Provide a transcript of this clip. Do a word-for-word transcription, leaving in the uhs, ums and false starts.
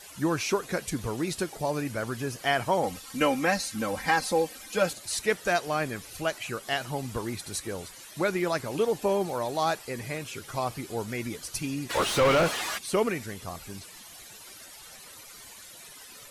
your shortcut to barista-quality beverages at home. No mess, no hassle. Just skip that line and flex your at-home barista skills. Whether you like a little foam or a lot, enhance your coffee, or maybe it's tea or soda. So many drink options.